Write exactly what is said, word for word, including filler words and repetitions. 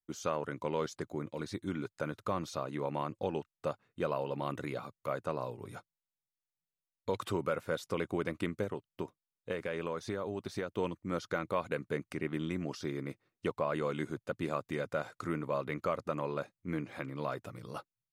Aurinko loisti kuin olisi yllyttänyt kansaa juomaan olutta ja laulamaan riehakkaita lauluja. Oktoberfest oli kuitenkin peruttu, eikä iloisia uutisia tuonut myöskään kahden penkkirivin limusiini, joka ajoi lyhyttä pihatietä Grünwaldin kartanolle Münchenin laitamilla.